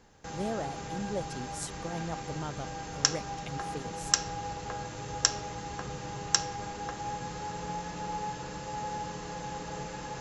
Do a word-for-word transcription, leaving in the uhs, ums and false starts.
Thereat Inglety sprang up the mother, erect and fierce.